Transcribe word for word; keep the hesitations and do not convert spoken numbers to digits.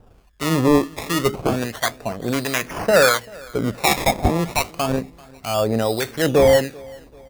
en route to the coordinate checkpoint. You need to make sure that you pass that coordinate checkpoint, uh, you know, with your bid,